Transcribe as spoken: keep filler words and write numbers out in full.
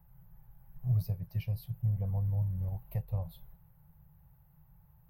Vous avez déjà soutenu l'amendement numéro quatorze.